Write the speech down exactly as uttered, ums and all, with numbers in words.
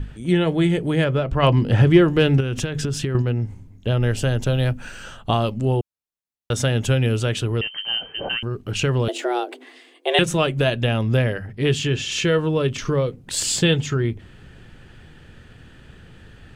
You know, we we have that problem. Have you ever been to Texas? You ever been down there, San Antonio? Uh, well, San Antonio is actually where a Chevrolet truck, and it's like that down there. It's just Chevrolet truck century.